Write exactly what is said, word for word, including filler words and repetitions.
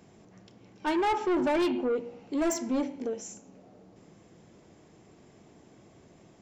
I now feel very good, less breathless.